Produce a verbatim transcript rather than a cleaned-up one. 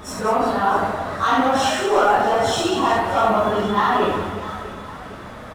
Grown up, I'm not sure that she had probably married.